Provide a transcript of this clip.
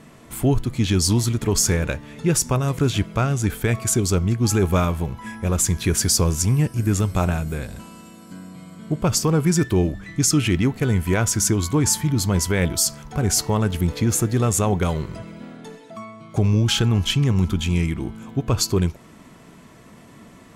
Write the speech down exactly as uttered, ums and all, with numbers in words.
conforto que Jesus lhe trouxera e as palavras de paz e fé que seus amigos levavam, ela sentia-se sozinha e desamparada. O pastor a visitou e sugeriu que ela enviasse seus dois filhos mais velhos para a escola adventista de Lasal Gaon. Como Usha não tinha muito dinheiro, o pastor